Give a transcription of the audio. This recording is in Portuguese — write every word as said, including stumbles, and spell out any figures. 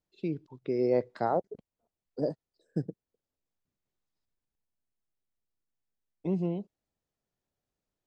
X, porque é caro, né? Uhum.